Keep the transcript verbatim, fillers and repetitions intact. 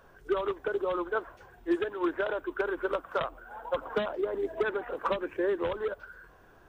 بيعلو ترجع بنفس إذن الوزارة تكرس الأقصى أقصى يعني كافة أصحاب الشهادة العليا